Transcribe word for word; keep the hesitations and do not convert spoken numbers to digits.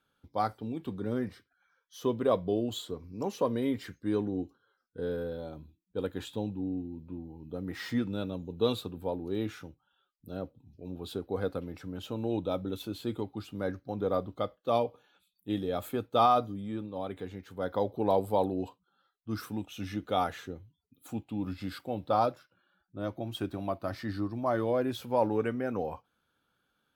impacto muito grande sobre a Bolsa, não somente pelo, é, pela questão do, do, da mexida, né, na mudança do valuation, né, como você corretamente mencionou, o W C C, que é o custo médio ponderado do capital, ele é afetado e na hora que a gente vai calcular o valor dos fluxos de caixa futuros descontados, né, como você tem uma taxa de juros maior, esse valor é menor.